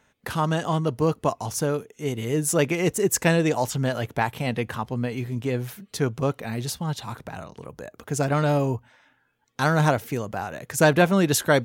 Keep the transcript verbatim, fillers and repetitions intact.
comment on the book, but also it is like it's it's kind of the ultimate like backhanded compliment you can give to a book, and I just want to talk about it a little bit because I don't know I don't know how to feel about it, because I've definitely described